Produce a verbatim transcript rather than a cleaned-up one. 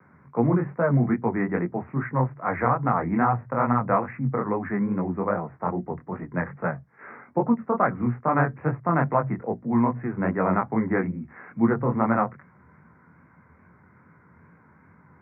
Komunisté mu vypověděli poslušnost a žádná jiná strana další prodloužení nouzového stavu podpořit nechce. Pokud to tak zůstane, přestane platit o půlnoci z neděle na pondělí. Bude to znamenat